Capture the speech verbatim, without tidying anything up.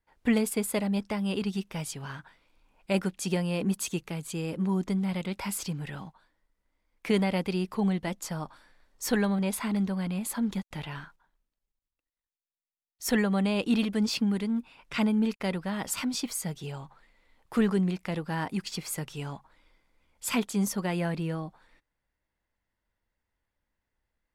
블레셋 사람의 땅에 이르기까지와 애굽 지경에 미치기까지의 모든 나라를 다스림으로 그 나라들이 공을 바쳐 솔로몬의 사는 동안에 섬겼더라. 솔로몬의 일일분 식물은 가는 밀가루가 삼십 석이요 굵은 밀가루가 육십 석이요 살찐 소가 열이요